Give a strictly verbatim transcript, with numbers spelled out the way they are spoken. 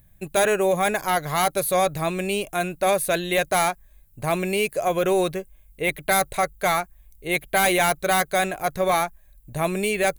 अन्तररोहण आघातसँ धमनी अन्तःशल्यता, धमनीक अवरोध, एकटा थक्का, एकटा यात्रा कण अथवा धमनी रक्त